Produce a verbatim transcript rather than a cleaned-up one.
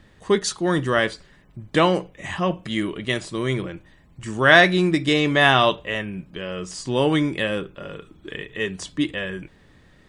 quick scoring drives don't help you against New England. Dragging the game out and uh, slowing uh, uh, and spe- uh,